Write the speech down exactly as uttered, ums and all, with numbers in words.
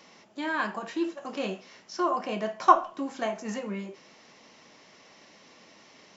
Yeah, got three okay so okay the top two flags is it red